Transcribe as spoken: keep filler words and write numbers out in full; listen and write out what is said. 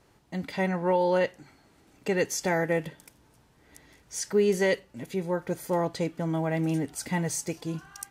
and kind of roll it, get it started. Squeeze it. If you've worked with floral tape, you'll know what I mean. It's kind of sticky.